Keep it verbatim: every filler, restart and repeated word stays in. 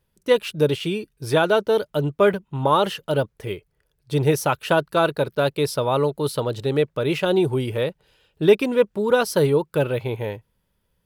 प्रत्यक्षदर्शी ज़्यादातर अनपढ़ मार्श अरब थे, जिन्हें साक्षात्कारकर्ता के सवालों को समझने में परेशानी हुई है, लेकिन वे पूरा सहयोग कर रहे हैं।